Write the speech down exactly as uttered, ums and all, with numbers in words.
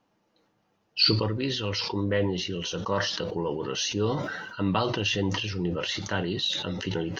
Supervisa els convenis i els acords de col·laboració amb altres centres universitaris amb finalitat